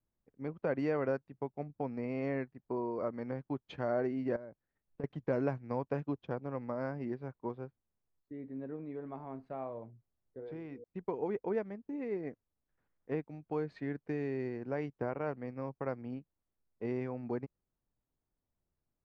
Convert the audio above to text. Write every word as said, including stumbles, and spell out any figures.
Me gustaría, ¿verdad? Tipo componer, tipo al menos escuchar y ya, ya quitar las notas escuchando nomás y esas cosas. Sí, tener un nivel más avanzado. que- Sí, tipo, obvia- obviamente, eh, ¿cómo puedo decirte? La guitarra, al menos para mí, es un buen